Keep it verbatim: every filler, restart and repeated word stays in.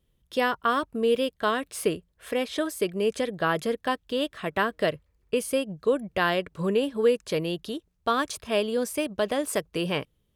क्या आप मेरे कार्ट से फ़्रेशो सिग्नेचर गाजर का केक हटाकर इसे गुडडाइऐट भुने हुए चने की पाँच थैलियों से बदल सकते हैं?